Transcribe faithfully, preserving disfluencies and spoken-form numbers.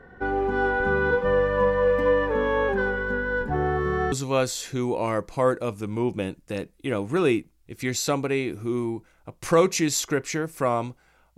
Those of us who are part of the movement that, you know, really, if you're somebody who approaches Scripture from